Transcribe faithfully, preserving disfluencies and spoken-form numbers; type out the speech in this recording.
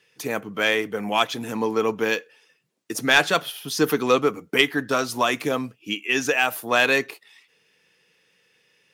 Tampa Bay. Been watching him a little bit. It's matchup specific a little bit, but Baker does like him. He is athletic.